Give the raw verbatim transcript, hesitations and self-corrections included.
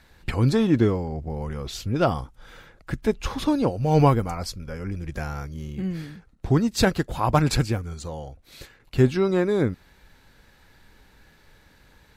변제일이 되어버렸습니다. 그때 초선이 어마어마하게 많았습니다. 열린우리당이. 음. 본의치 않게 과반을 차지하면서 개중에는